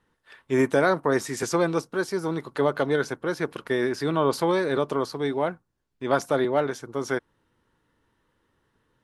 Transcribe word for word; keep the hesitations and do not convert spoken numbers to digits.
Y literal, pues si se suben dos precios, lo único que va a cambiar es el precio, porque si uno lo sube, el otro lo sube igual y va a estar iguales. Entonces,